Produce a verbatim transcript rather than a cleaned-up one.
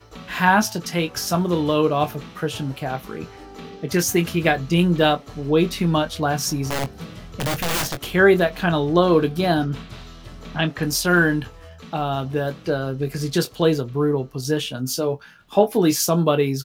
has to take some of the load off of Christian McCaffrey. I just think he got dinged up way too much last season. And if he has to carry that kind of load again, I'm concerned uh, that uh, because he just plays a brutal position. So hopefully somebody's